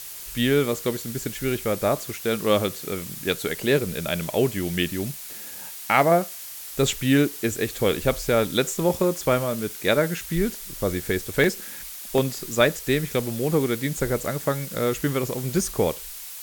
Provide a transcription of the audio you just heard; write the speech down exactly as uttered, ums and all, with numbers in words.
Spiel, was, glaube ich, so ein bisschen schwierig war darzustellen oder halt äh, ja, zu erklären in einem Audiomedium. Aber das Spiel ist echt toll. Ich habe es ja letzte Woche zweimal mit Gerda gespielt, quasi Face-to-Face. Und seitdem, ich glaube Montag oder Dienstag hat es angefangen, äh, spielen wir das auf dem Discord.